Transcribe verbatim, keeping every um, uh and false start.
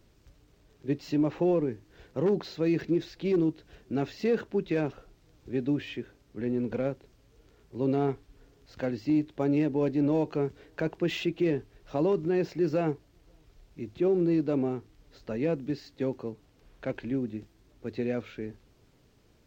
Ведь семафоры рук своих не вскинут на всех путях, ведущих в Ленинград. Луна скользит по небу одиноко, как по щеке холодная слеза, и темные дома стоят без стекол, как люди, потерявшие